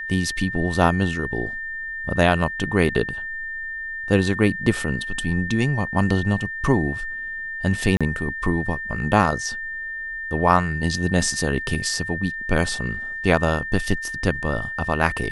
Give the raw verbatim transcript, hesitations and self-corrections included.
These peoples are miserable, but they are not degraded. There is a great difference between doing what one does not approve and feigning to approve what one does. The one is the necessary case of a weak person, the other befits the temper of a lackey.